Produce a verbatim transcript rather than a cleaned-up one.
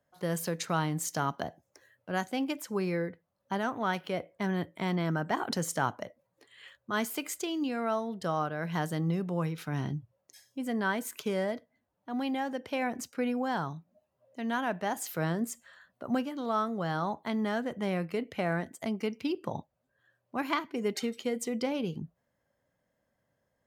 this or try and stop it. But I think it's weird. I don't like it and, and am about to stop it. My sixteen-year-old daughter has a new boyfriend. He's a nice kid, and we know the parents pretty well. They're not our best friends, but we get along well and know that they are good parents and good people. We're happy the two kids are dating.